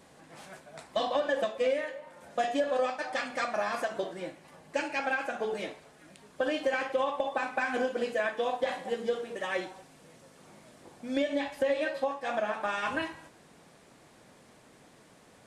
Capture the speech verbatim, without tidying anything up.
บางคนในสเกตไปเที่ยวรอตะกันกัมราสังคมเนี่ยกันกัมราสังคมเนี่ยผลิตจราจรปกปังปังหรือผลิตจราจรยักษ์เรียนเยอะปีใดเมียนเนี่ยเสียทอดกัมราบานนะ